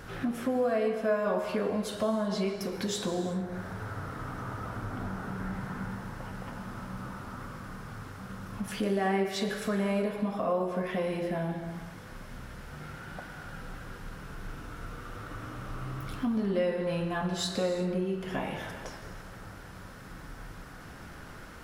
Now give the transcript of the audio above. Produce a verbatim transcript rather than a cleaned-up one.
En voel even of je ontspannen zit op de stoel. Of je lijf zich volledig mag overgeven aan de leuning, aan de steun die je krijgt.